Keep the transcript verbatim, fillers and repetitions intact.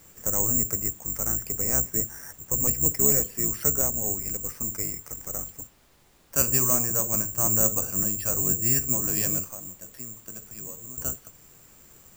تر راوړنې په دې کنفرانس کې بیان شوې. په مجموع کې ویلی شو یو ښه ګام او هیله بښونکی کنفرانس و. تر دې وړاندې د افغانستان د بهرنیو چارو وزیر مولوي امیر خان متقي مختلفو هېوادونو ته